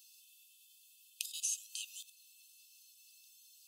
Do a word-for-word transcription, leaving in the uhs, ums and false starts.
profondément.